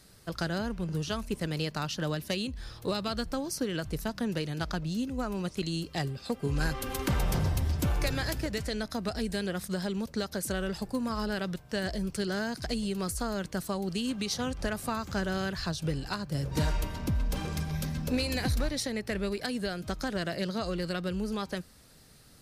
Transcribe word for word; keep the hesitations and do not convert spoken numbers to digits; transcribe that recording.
القرار منذ جانفي ثمانية عشر وألفين وبعد التوصل إلى اتفاق بين النقابيين وممثلي الحكومة. كما أكدت النقابة أيضا رفضها المطلق إصرار الحكومة على ربط انطلاق أي مسار تفاوضي بشرط رفع قرار حجب الأعداد. من أخبار الشأن التربوي أيضا تقرر إلغاء الإضراب المزمع